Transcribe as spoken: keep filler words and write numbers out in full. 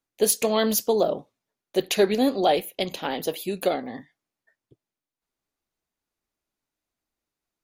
The Storms Below: The Turbulent Life and Times of Hugh Garner.